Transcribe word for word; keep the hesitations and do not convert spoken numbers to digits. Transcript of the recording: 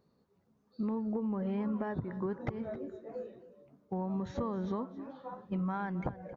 n'ubw umuhemba bigote uwo musozo impande